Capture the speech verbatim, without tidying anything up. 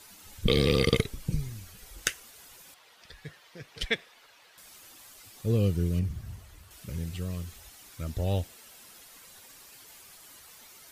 Hello everyone, my name's Ron. And I'm Paul.